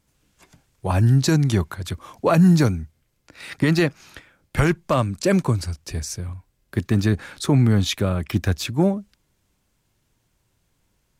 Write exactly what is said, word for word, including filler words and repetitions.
완전 기억하죠. 완전. 그게 이제 별밤 잼 콘서트였어요. 그때 이제 손무현 씨가 기타 치고